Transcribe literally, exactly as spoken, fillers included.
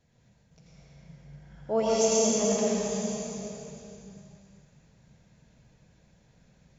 Ой, все закрылись.